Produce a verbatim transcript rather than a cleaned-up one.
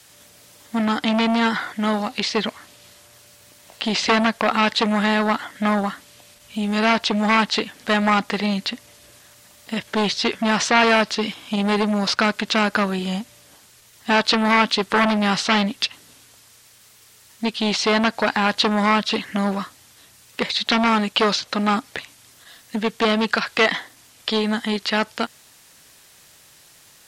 Una inenia noa isiru. Kisena kwa ache mohewa noa. Imerache mohache pe materiniche. E pichi miasayache imeri moskaki chakawiye. Ache mohache poni miasainiche. Nikisena kwa ache mohache noa. Kehchitanani kiose tonapi. Nipipiemi kahke kiina ichata.